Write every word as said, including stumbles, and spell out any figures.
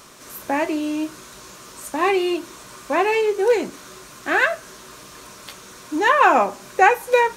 Spotty, Spotty, what are you doing? Huh? No, that's not